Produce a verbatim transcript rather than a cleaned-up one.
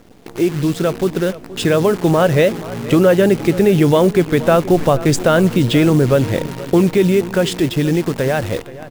एक दूसरा पुत्र श्रवण कुमार है जो न जाने कितने युवाओं के पिता को पाकिस्तान की जेलों में बंद है, उनके लिए कष्ट झेलने को तैयार है।